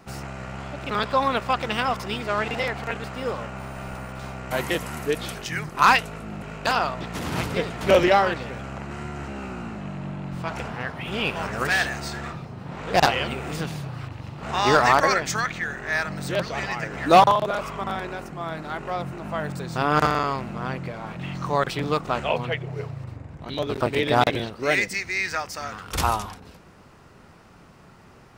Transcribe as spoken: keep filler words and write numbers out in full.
You know, I go in the fucking house and he's already there trying to steal it. I did, bitch. Did you? I... No. I did. No, the Irishman. Fucking Irish. He ain't oh, Irish. Fat ass. Yeah, he's a... Uh, You're they brought a truck here, Adam. Is yes, really anything here? No, that's mine. That's mine. I brought it from the fire station. Oh my god. Of course, you look like I'll one. I'll take the wheel. My mother like made it. The A T V's outside. Oh.